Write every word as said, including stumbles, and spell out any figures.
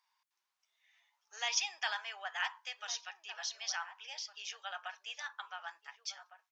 La gent de la meua edat té perspectives més àmplies i juga la partida amb avantatge.